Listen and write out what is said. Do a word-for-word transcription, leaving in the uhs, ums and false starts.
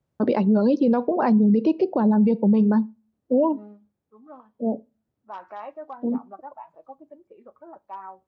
Mà bị ảnh hưởng ấy thì nó cũng ảnh hưởng đến cái kết quả làm việc của mình mà, đúng không? Ừm, đúng rồi. Ừm. Và cái cái quan Ừm. trọng là các bạn phải có cái tính kỷ luật rất là cao.